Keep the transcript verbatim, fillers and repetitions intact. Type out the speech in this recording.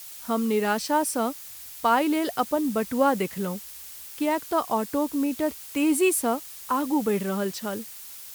हम निराशासँ पाइ लेल अपन बटुआ देखलहुँ किएक तँ ऑटोक मीटर तेजीसँ आगू बढ़ि रहल छल।